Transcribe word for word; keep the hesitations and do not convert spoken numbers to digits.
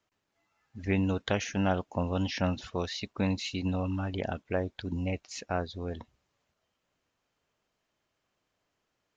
The notational conventions for sequences normally apply to nets as well.